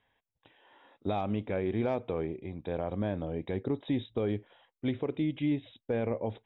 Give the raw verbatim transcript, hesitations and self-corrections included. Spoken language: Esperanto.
La amikaj rilatoj inter armenoj kaj krucistoj plifortiĝis per oficialaj kontaktoj.